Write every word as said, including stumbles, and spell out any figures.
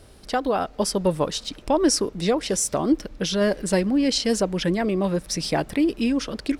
Ciadła osobowości. Pomysł wziął się stąd, że zajmuje się zaburzeniami mowy w psychiatrii i już od kilku